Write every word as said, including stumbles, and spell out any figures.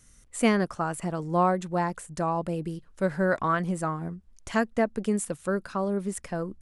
Santa Claus had a large wax doll baby for her on his arm, tucked up against the fur collar of his coat.